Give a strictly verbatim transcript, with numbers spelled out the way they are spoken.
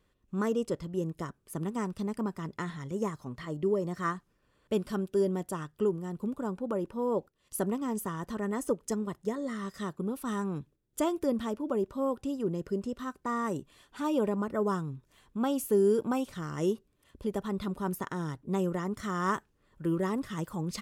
ไม่ได้จดทะเบียนกับสำนักงานคณะกรรมการอาหารและยาของไทยด้วยนะคะเป็นคำเตือนมาจากกลุ่มงานคุ้มครองผู้บริโภคสำนักงานสาธารณสุขจังหวัดยะลาค่ะคุณผู้ฟังแจ้งเตือนภัยผู้บริโภคที่อยู่ในพื้นที่ภาคใต้ให้ระมัดระวังไม่ซื้อไม่ขายผลิตภัณฑ์ทำความสะอาดในร้านค้าหรือร้านขายของช